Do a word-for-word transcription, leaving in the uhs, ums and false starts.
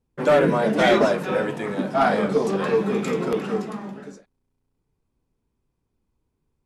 I've done in my entire life and everything that I am today. Cool, cool, cool, cool, cool, cool.